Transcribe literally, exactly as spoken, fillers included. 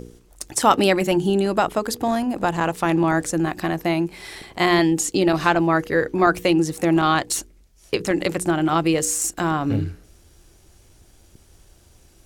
taught me everything he knew about focus pulling, about how to find marks and that kind of thing, and you know how to mark your mark things if they're not if they're if it's not an obvious um, mm.